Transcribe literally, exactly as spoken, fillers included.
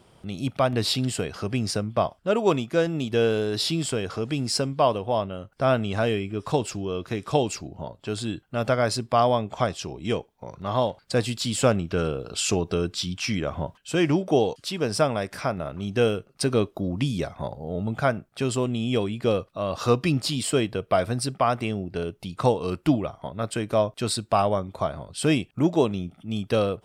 你一般的薪水合并申报。那如果你跟你的薪水合并申报的话呢，当然你还有一个扣除额可以扣除、哦、就是那大概是八万块左右、哦、然后再去计算你的所得集聚啦、哦、所以如果基本上来看啊，你的这个股利啊、哦、我们看就是说你有一个呃合并计税的 百分之八点五 的抵扣额度啦、哦、那最高就是八万块、哦、所以如果你你的